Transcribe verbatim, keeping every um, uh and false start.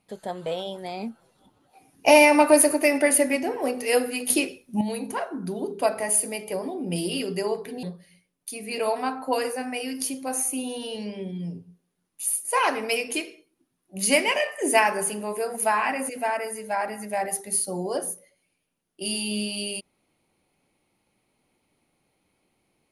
também, né? É uma coisa que eu tenho percebido muito. Eu vi que muito adulto até se meteu no meio, deu opinião, que virou uma coisa meio tipo assim, sabe, meio que generalizada, assim, envolveu várias e várias e várias e várias pessoas. E